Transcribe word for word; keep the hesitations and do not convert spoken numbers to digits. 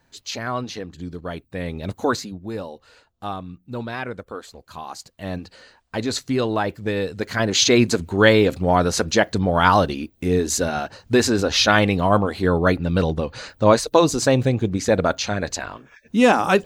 to challenge him to do the right thing. And of course he will, um, no matter the personal cost. And I just feel like the the kind of shades of gray of noir, the subjective morality, is uh, this is a shining armor here right in the middle, though. Though I suppose the same thing could be said about Chinatown. Yeah, I